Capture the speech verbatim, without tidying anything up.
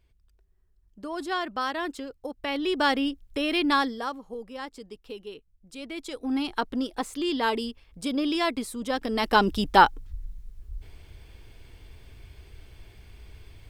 दो ज्हार बारां च, ओह् पैह्‌ली बारी तेरे नाल लव हो गया च दिक्खे गे, जेह्‌दे च उ'नें अपनी असली लाड़ी जेनेलिया डिसूजा कन्नै कम्म कीता।